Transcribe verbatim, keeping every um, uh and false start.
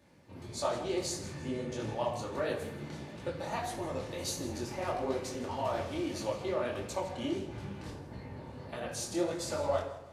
So yes, the engine loves a rev, but perhaps one of the best things is how it works in higher gears. Like here I am in top gear, and it still accelerates.